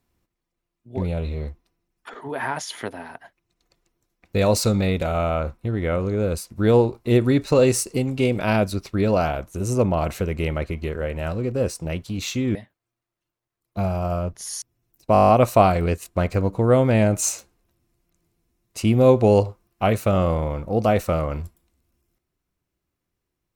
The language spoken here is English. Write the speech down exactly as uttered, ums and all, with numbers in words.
What? Get me out of here. Who asked for that? They also made, uh, here we go, look at this. Real, it replaced in-game ads with real ads. This is a mod for the game I could get right now. Look at this, Nike shoe. Okay. Uh, Spotify with My Chemical Romance. T-Mobile, iPhone, old iPhone.